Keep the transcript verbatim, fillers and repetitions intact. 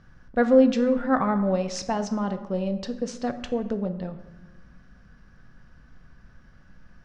Beverly drew her arm away spasmodically and took a step toward the window.